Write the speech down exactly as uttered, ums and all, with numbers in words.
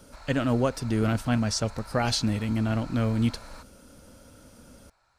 I don't know what to do, and I find myself procrastinating, and I don't know, and you t